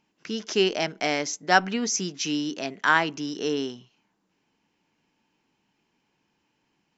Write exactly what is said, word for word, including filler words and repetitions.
P K M S W C G and I D A